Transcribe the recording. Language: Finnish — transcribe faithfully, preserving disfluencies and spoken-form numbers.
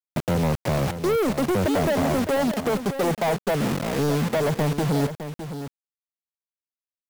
Niin, ja sitten liittyen keskustelupaikkaan tällaiseen kysymykseen.